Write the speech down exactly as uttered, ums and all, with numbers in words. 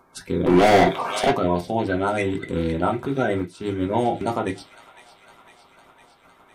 ですけれども、今回はそうじゃない、えー、ランク外のチームの中で